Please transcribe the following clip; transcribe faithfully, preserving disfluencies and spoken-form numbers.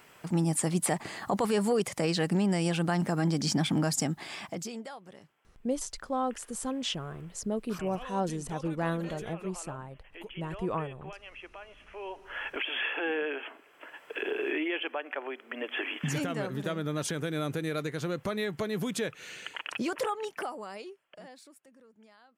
W Miniecowice opowie wójt tejże gminy. Jerzy Bańka będzie dziś naszym gościem. Dzień dobry. Mist clogs the sunshine. Smoky dwarf houses have a round on every side. Matthew Arnold. Kłaniam się Państwu. Jerzy Bańka, wójt gminy Cywice. Witamy, witamy na naszej antenie, na antenie Radia Kaszebę. Panie, panie wójcie. Jutro Mikołaj, szóstego grudnia.